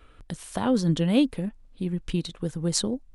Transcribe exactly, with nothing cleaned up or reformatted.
A thousand an acre, he repeated with a whistle.